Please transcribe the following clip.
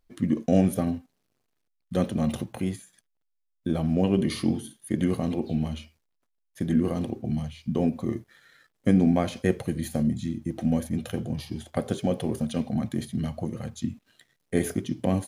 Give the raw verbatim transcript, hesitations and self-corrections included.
plus de onze ans dans ton entreprise, la moindre des choses, c'est de lui rendre hommage. C'est de lui rendre hommage. Donc, euh, un hommage est prévu samedi et pour moi, c'est une très bonne chose. Partage-moi ton ressenti en commentaire sur Marco Verratti. Est-ce que tu penses